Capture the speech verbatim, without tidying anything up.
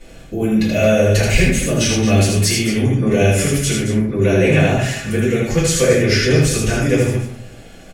Und äh, da kämpft man schon mal so zehn Minuten oder fünfzehn Minuten oder länger. Und wenn du dann kurz vor Ende stirbst und dann wieder